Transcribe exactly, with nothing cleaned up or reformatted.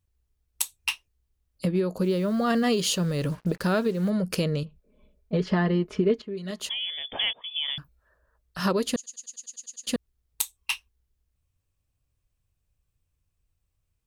Ebyokurya by'omwana ishomero bikaba birimu omukene ekyaretire ekibiina habwekyo